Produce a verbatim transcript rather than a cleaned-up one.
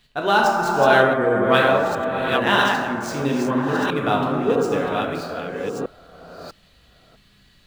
At last the squire rode right up to him and asked if he had seen anyone lurking about in the woods there, about